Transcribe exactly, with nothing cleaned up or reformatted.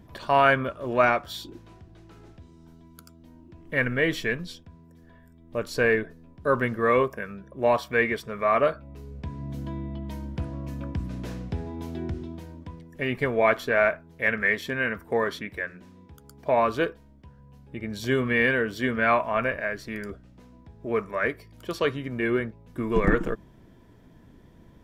time-lapse animations, let's say urban growth in Las Vegas, Nevada. And you can watch that animation, and of course you can pause it. You can zoom in or zoom out on it as you would like, just like you can do in Google Earth or